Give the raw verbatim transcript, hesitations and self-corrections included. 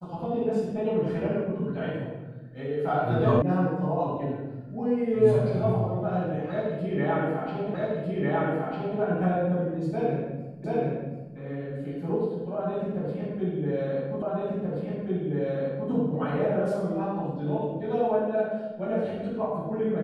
ثقافات الناس التانية من خلال الكتب بتاعتهم، آآ ف فده جدًا. إنها بالقراءة وكده، بالضبط وإضافةً كده. بقى لحاجات كتيرة يعني، فعشان كده حاجات كتيرة يعني، فعشان كده أنت أنت بالنسبة لك بالنسبة لك آآ في في نقطة القراءة ديّة أنت بتحب ال كتب ديّة أنت بتحب ال كتب معيّنة مثلًا لها تفضيلات وكده والّا والّا بتحب تقرأ في كل